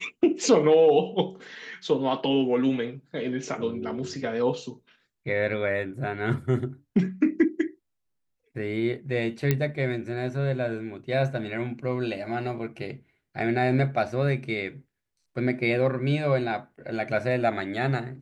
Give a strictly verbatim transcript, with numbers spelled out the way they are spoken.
Sonó, sonó a todo volumen en el salón, la Uh, música de Osu. qué vergüenza, ¿no? Sí, de hecho, ahorita que menciona eso de las desmuteadas, también era un problema, ¿no? Porque a mí una vez me pasó de que, pues me quedé dormido en la, en la clase de la mañana